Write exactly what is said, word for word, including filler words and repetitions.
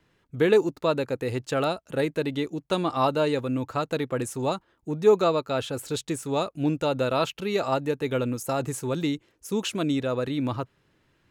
ಬೆಳೆ ಉತ್ಪಾದಕತೆ ಹೆಚ್ಚಳ, ರೈತರಿಗೆ ಉತ್ತಮ ಆದಾಯವನ್ನು ಖಾತರಿಪಡಿಸುವ, ಉದ್ಯೋಗಾವಕಾಶ ಸೃಷ್ಟಿಸುವ ಮುಂತಾದ ರಾಷ್ಟ್ರೀಯ ಆದ್ಯತೆಗಳನ್ನು ಸಾಧಿಸುವಲ್ಲಿ ಸೂಕ್ಷ್ಮ ನೀರಾವರಿ ಮಹತ್ವದ